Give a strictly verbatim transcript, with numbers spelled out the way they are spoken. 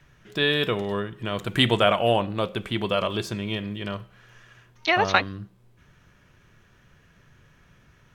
or, you know, the people that are on, not the people that are listening in, you know. Yeah, that's um, fine.